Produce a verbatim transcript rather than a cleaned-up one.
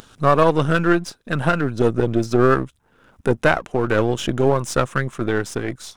Not all the hundreds and hundreds of them deserve that that poor devil should go on suffering for their sakes.